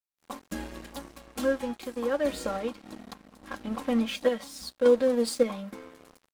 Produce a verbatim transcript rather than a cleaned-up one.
moving to the other side and finish this. We'll do the same.